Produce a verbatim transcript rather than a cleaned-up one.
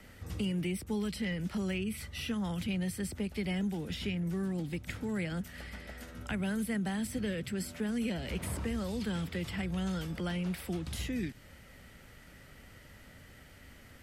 In this bulletin, police shot in a suspected ambush in rural Victoria. Iran's ambassador to Australia expelled after Tehran blamed for two